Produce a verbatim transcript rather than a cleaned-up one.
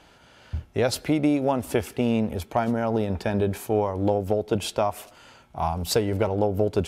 The S P D one fifteen is primarily intended for low voltage stuff. Um, say you've got a low voltage